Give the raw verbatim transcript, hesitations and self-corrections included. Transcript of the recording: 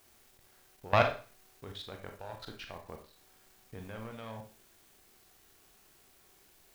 Life looks like a box of chocolates. You never know